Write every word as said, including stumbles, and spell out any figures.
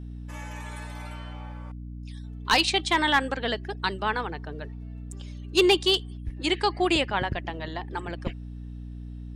Eicher channel அன்பர்களுக்கு அன்பான வணக்கங்கள். இன்னைக்கு இருக்கக்கூடிய காலகட்டங்கள்ல நம்மளுக்கு